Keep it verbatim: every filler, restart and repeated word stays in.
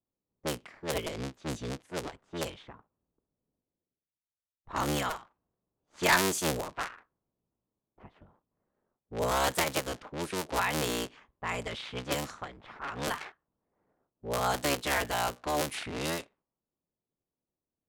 对客人进行自我介绍。朋友，相信我吧，他说，我在这个图书馆里待的时间很长了，我对这儿的沟渠